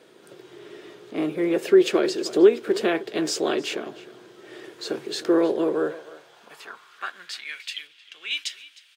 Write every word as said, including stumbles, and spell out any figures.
And here you have three choices: delete, protect, and slideshow. So if you scroll over with your button to go to delete,